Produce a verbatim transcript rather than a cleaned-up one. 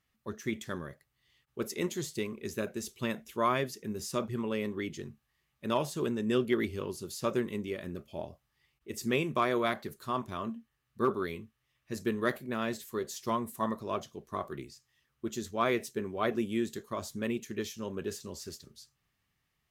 or tree turmeric. What's interesting is that this plant thrives in the sub-Himalayan region and also in the Nilgiri hills of southern India and Nepal. Its main bioactive compound, berberine, has been recognized for its strong pharmacological properties, which is why it's been widely used across many traditional medicinal systems.